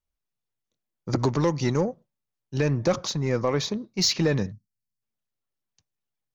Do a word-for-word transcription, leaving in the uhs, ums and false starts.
Deg ublug-inu llan ddeqs n yiḍrisen iseklanen.